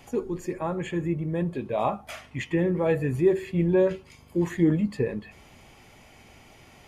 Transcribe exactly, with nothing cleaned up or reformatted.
ozeanische Sedimente dar, die stellenweise sehr viele Ophiolithe enthalten.